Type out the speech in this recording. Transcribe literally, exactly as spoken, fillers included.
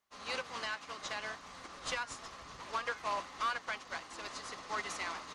Beautiful natural cheddar, just wonderful on a French bread. So it's just a gorgeous sandwich.